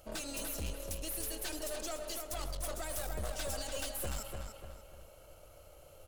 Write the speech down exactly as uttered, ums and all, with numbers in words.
Give me sweet. This is the time that I drop this pop. Surprise, I put you another hit song.